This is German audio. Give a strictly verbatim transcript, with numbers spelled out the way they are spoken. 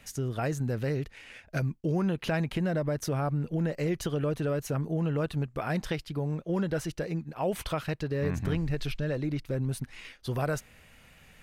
Reisen der Welt, ähm, ohne kleine Kinder dabei zu haben, ohne ältere Leute dabei zu haben, ohne Leute mit Beeinträchtigungen, ohne dass ich da irgendeinen Auftrag hätte, der jetzt mhm. dringend hätte schnell erledigt werden müssen. So war das